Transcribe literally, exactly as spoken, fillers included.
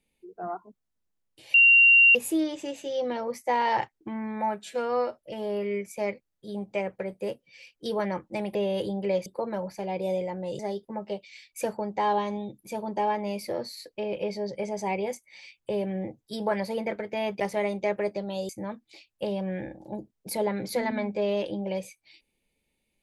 tu trabajo? Sí, sí, sí, me gusta mucho el ser intérprete y bueno, de mi de inglés, me gusta el área de la medicina, ahí como que se juntaban, se juntaban esos, eh, esos, esas áreas. Em, y bueno, soy intérprete, caso era intérprete médico, ¿no? Em, solam- Mm. solamente inglés.